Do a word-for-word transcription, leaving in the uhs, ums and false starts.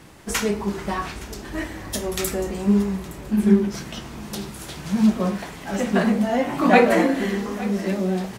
Свекута. Благодарим. Аз